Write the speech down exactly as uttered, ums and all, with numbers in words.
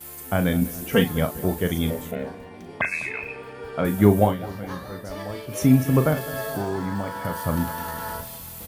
and then trading up or getting into it. Uh, your wine training program might have seen some of that, or you might have some